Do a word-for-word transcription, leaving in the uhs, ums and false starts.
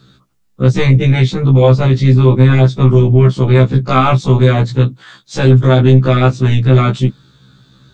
वैसे इंटीग्रेशन तो बहुत सारी चीजें हो गई हैं आजकल, रोबोट्स हो गया, फिर कार्स हो गया, आजकल सेल्फ ड्राइविंग कार्स व्हीकल आ चुकी